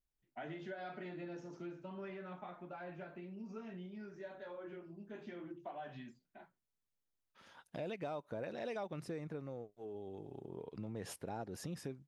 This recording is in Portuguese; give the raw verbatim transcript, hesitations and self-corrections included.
A gente vai aprendendo essas coisas. Estamos aí na faculdade já tem uns aninhos e até hoje eu nunca tinha ouvido falar disso. É legal, cara. É é legal quando você entra no, no mestrado, assim, você